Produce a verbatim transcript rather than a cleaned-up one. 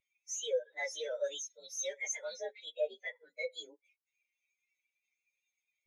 lesió o disfunció que segons el criteri facultatiu